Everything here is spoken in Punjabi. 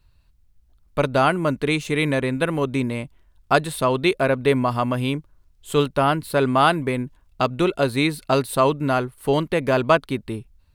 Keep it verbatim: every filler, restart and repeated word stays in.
ਪ੍ਰਧਾਨ ਮੰਤਰੀ ਸ਼੍ਰੀ ਨਰੇਂਦਰ ਮੋਦੀ ਨੇ ਅੱਜ ਸਊਦੀ ਅਰਬ ਦੇ ਮਹਾਮਹਿਮ ਸੁਲਤਾਨ ਸਲਮਾਨ ਬਿਨ ਅਬਦੁਲਅਜ਼ੀਜ਼ ਅਲ ਸਊਦ ਨਾਲ ਫ਼ੋਨ ਤੇ ਗੱਲਬਾਤ ਕੀਤੀ।